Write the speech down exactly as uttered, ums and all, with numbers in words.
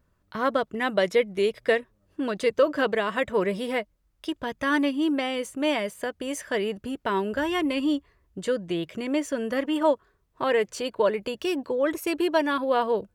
अब अपना बजट देखकर मुझे तो घबराहट हो रही है कि पता नहीं मैं इसमें ऐसा पीस खरीद भी पाऊंगा या नहीं जो देखने में सुंदर भी हो और अच्छी क्वालिटी के गोल्ड से भी बना हुआ हो।